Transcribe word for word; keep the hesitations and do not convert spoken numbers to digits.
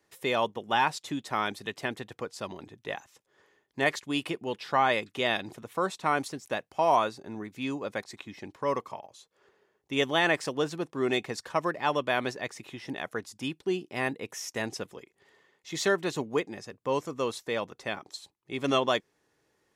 failed the last two times it attempted to put someone to death. Next week, it will try again for the first time since that pause and review of execution protocols. The Atlantic's Elizabeth Bruenig has covered Alabama's execution efforts deeply and extensively. She served as a witness at both of those failed attempts, even though, like